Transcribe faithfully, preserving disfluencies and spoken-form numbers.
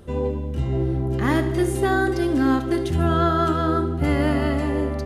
At the sounding of the trumpet,